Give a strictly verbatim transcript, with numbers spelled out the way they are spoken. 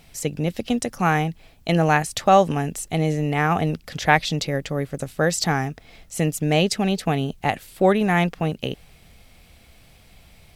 significant decline in the last twelve months and is now in contraction territory for the first time since May twenty twenty at forty-nine point eight.